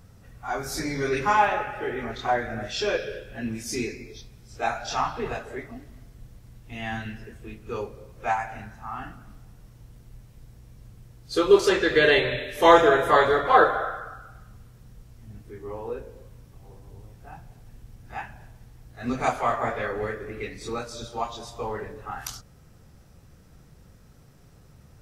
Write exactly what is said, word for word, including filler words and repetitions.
I was singing really high, pretty much higher than I should, and we see it that choppy, that frequent. And if we go back in time. So it looks like they're getting farther and farther apart. And if we roll it all the way back, back. And look how far apart they were at the beginning. So let's just watch this forward in time.